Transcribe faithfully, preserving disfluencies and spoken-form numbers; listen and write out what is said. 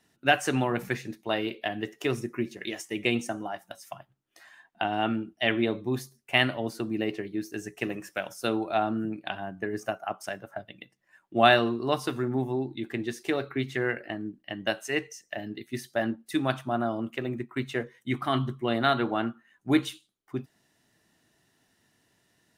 that's a more efficient play, and it kills the creature. Yes, they gain some life. That's fine. Um, aerial boost can also be later used as a killing spell. So um, uh, there is that upside of having it. While lots of removal, you can just kill a creature and, and that's it. And if you spend too much mana on killing the creature, you can't deploy another one, which put